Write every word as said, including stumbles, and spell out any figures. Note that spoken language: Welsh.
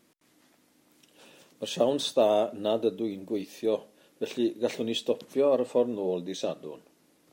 Mae'r siawns dda nad ydw i'n gweithio, felly gallwn ni stopio ar y ffordd nôl dydd Sadwrn.